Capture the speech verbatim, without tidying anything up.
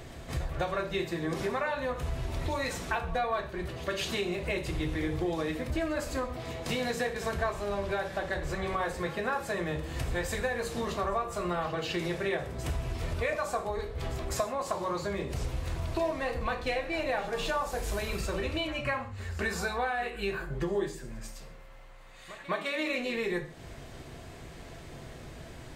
добродетелью и моралью, то есть отдавать предпочтение этике перед голой эффективностью. И нельзя безнаказанно лгать, так как, занимаясь махинациями, всегда рискуешь нарваться на большие неприятности. И это собой, само собой разумеется. То Макиавелли обращался к своим современникам, призывая их к двойственности. Макиавелли не верит